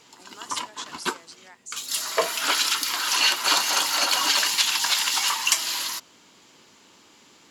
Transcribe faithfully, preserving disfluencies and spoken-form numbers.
I must rush upstairs and rest.